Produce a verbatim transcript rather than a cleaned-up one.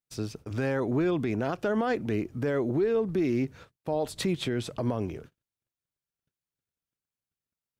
there will be, not there might be, there will be false teachers among you.